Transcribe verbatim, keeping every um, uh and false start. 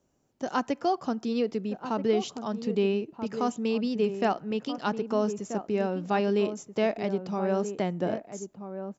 The article continued to be published on Today because maybe they felt making articles disappear violates their editorial standards.